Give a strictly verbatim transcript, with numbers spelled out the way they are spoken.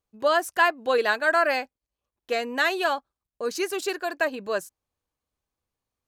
बस काय बैलां गाडो रे? केन्नाय यो, अशीच उशीर करता ही बस.